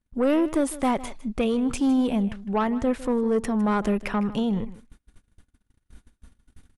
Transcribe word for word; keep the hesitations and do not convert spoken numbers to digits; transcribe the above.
Where does that dainty and wonderful little mother come in?